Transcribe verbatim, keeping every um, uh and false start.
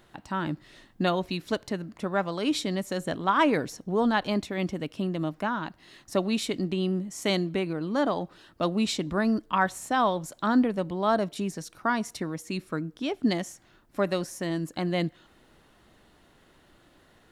time. No, if you flip to the, to Revelation, it says that liars will not enter into the kingdom of God. So we shouldn't deem sin big or little, but we should bring ourselves under the blood of Jesus Christ to receive forgiveness for those sins, and then